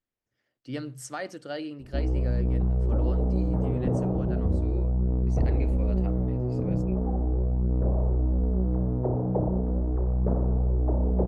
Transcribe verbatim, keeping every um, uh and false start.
Die haben zwei zu drei gegen die Kreisliga-Agenten verloren, die, die wir letzte Woche dann noch so ein bisschen angefeuert haben, mäßig, so weißt du.